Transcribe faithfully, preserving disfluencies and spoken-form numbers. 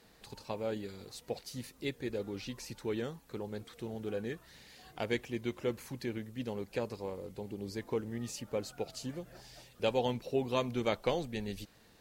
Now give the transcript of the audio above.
Notre travail sportif et pédagogique citoyen que l'on mène tout au long de l'année, avec les deux clubs foot et rugby dans le cadre donc, de nos écoles municipales sportives, d'avoir un programme de vacances bien évidemment.